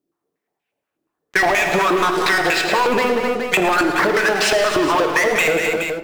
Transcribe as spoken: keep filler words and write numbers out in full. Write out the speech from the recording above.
They went to unmaster his clothing, and one covered themselves in what they made.